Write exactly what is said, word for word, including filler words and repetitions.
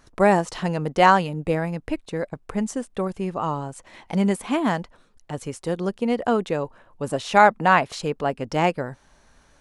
breast hung a medallion bearing a picture of Princess Dorothy of Oz, and in his hand, as he stood looking at Ojo, was a sharp knife shaped like a dagger.